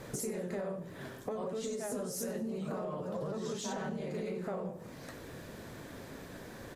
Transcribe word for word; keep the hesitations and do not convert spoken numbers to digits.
Cirkev, očistov svetníkov, odpúšťanie griechov.